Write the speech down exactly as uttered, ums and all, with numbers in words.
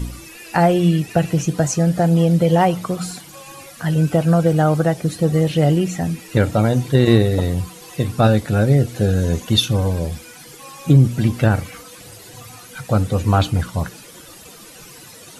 Hay participación también de laicos al interno de la obra que ustedes realizan. Ciertamente el padre Claret eh, quiso implicar a cuantos más mejor.